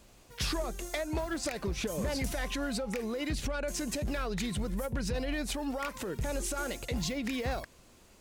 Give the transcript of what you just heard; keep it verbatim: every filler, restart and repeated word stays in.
Truck and motorcycle shows. Manufacturers of the latest products and technologies with representatives from Rockford, Panasonic, and J V L.